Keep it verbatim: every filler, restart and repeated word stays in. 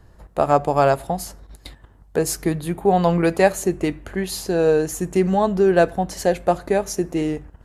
par rapport à la France. Parce que du coup, en Angleterre, c'était plus, euh, c'était moins de l'apprentissage par cœur, c'était